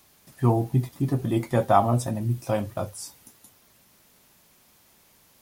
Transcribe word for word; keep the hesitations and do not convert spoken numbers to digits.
Die Büromitglieder belegte er damals einen mittleren Platz.